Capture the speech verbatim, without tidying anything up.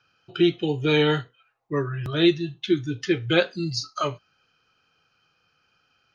People there were related to the Tibetans of